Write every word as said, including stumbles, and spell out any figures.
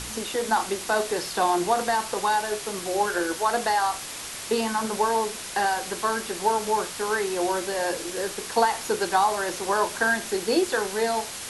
He should not be focused on what about the wide open border, what about being on the world, uh, the verge of World War Three, or the, the, the collapse of the dollar as the world currency. These are real